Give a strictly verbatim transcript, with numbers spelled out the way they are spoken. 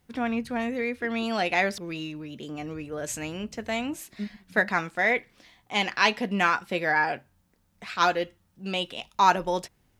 twenty twenty-three for me. Like, I was rereading and re-listening to things mm-hmm. for comfort, and I could not figure out how to make Audible